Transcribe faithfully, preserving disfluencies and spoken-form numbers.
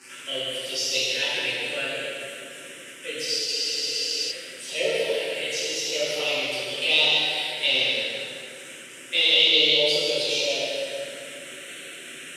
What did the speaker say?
of this thing happening, but it's terrifying. It's, it's terrifying to look at, and, and it also goes to show